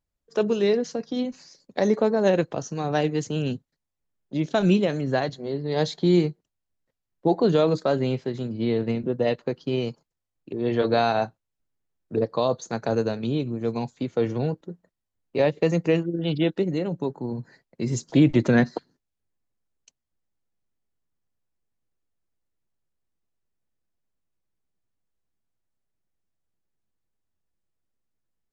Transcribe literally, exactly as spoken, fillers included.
tabuleiro, só que ali com a galera. Passa uma vibe assim de família, amizade mesmo. Eu acho que poucos jogos fazem isso hoje em dia. Eu lembro da época que eu ia jogar Black Ops na casa do amigo, jogar um FIFA junto. E eu acho que as empresas hoje em dia perderam um pouco esse espírito, né?